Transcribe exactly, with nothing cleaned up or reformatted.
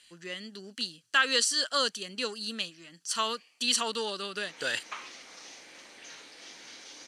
元卢比，大约是 二点六一美元，超低超多的，对不对？对。